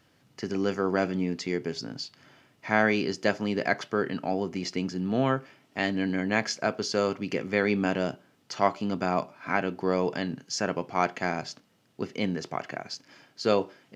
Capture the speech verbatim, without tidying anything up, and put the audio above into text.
to deliver revenue to your business. Harry is definitely the expert in all of these things and more, and in our next episode, we get very meta, talking about how to grow and set up a podcast within this podcast. So